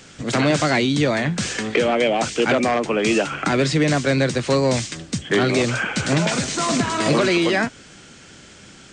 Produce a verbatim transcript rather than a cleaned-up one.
Está muy apagadillo, ¿eh? Que va, que va. Estoy esperando a, a la coleguilla. A ver si viene a prenderte fuego sí, alguien. ¿Eh? ¿Un coleguilla?